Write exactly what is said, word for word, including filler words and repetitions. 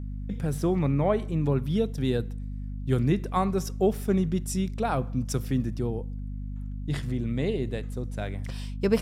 die Person, die neu involviert wird, ja nicht an das offene Beziehung glaubt und so findet, ja, ich will mehr dort sozusagen. Ja, aber ich